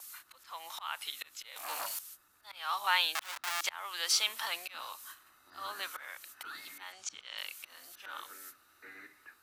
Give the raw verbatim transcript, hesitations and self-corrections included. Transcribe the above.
不同话题的节目。那也要欢迎加入的新朋友 Oliver、D 班杰跟 John。